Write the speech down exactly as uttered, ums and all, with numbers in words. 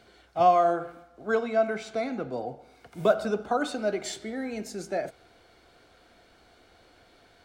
are really understandable. But to the person that experiences that